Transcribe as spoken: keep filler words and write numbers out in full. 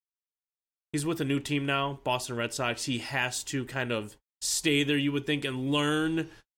he's with a new team now, Boston Red Sox. He has to kind of stay there, you would think, and learn